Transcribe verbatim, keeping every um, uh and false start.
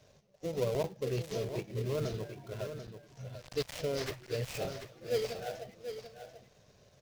kuba wakoreshejwe imibonano ku gahato (sexual repression)